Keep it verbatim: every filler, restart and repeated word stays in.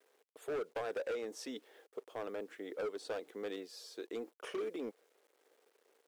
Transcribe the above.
forward by the A N C for parliamentary oversight committees, including